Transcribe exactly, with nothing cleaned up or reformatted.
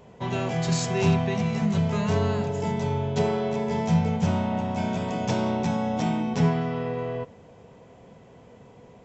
Up to sleep in the bath.